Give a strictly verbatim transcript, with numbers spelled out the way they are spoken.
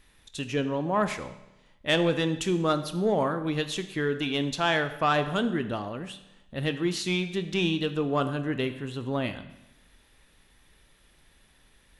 to General Marshall, and within two months more we had secured the entire five hundred dollars and had received a deed of the one hundred acres of land.